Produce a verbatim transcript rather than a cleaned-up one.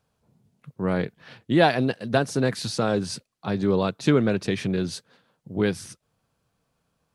Right. Yeah. And that's an exercise I do a lot too in meditation is with